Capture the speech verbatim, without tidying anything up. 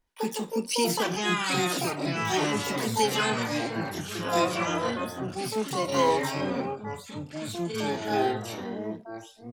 Que ton coup de pied soit bien, soit bien, que tu pousses tes jambes, que tu pousses tes jambes, en souple, en souple, en souple, en souple.